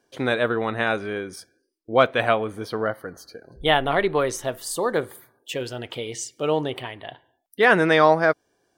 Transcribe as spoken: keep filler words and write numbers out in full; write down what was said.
question that everyone has is, what the hell is this a reference to? Yeah, and the Hardy Boys have sort of chosen a case, but only kinda. Yeah, and then they all have